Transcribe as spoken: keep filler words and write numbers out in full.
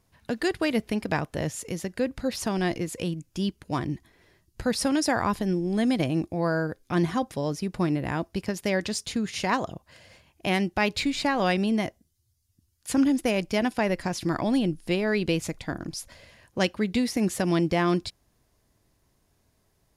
A good way to think about this is a good persona is a deep one. Personas are often limiting or unhelpful, as you pointed out, because they are just too shallow. And by too shallow, I mean that sometimes they identify the customer only in very basic terms, like reducing someone down to